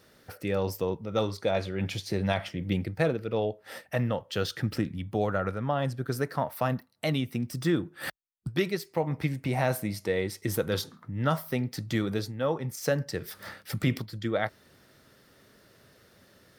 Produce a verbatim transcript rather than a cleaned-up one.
F D Ls, though, that those guys are interested in actually being competitive at all and not just completely bored out of their minds because they can't find anything to do. The biggest problem PvP has these days is that there's nothing to do. There's no incentive for people to do act-